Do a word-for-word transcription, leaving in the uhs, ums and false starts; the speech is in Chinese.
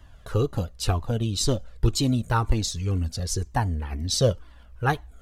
可可巧克力色，不建议搭配使用的则是淡蓝色。来，